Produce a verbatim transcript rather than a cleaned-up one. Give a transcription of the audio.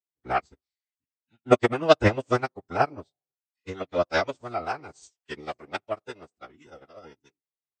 acoplarse. Lo que menos batallamos fue en acoplarnos. En lo que batallamos fue en las lanas, que en la primera parte de nuestra vida, ¿verdad? De, de,